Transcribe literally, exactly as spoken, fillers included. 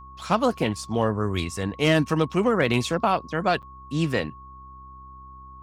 publicans more of a reason. And from approval ratings, they're about, they're about even.